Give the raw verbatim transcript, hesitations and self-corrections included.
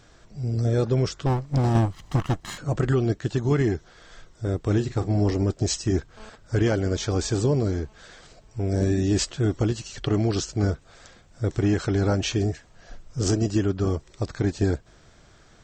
Я думаю, что ну, только к определенной категории политиков мы можем отнести реальное начало сезона. Есть политики, которые мужественно приехали раньше, за неделю до открытия